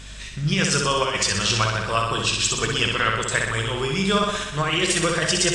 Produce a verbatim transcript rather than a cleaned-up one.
Не забывайте нажимать на колокольчик, чтобы не пропускать мои новые видео. Ну а если вы хотите